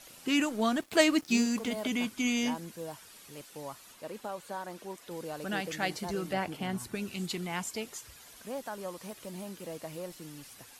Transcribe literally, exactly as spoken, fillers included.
They don't want to play with you. When I tried to do a back handspring in gymnastics,